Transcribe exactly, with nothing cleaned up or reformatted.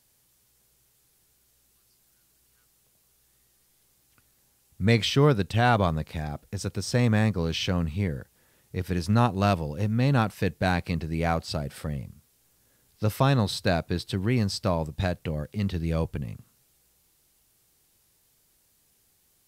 Make sure the tab on the cap is at the same angle as shown here. If it is not level, it may not fit back into the outside frame. The final step is to reinstall the pet door into the opening.